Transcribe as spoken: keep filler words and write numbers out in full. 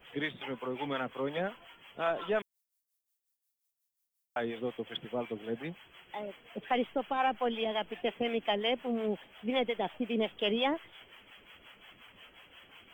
συγκρίσεις με προηγούμενα χρόνια. Α, για εδώ το φεστιβάλ το Γλέντι. Ε, ευχαριστώ πάρα πολύ αγαπητέ Θέμη Καλέ που μου δίνετε αυτή την ευκαιρία.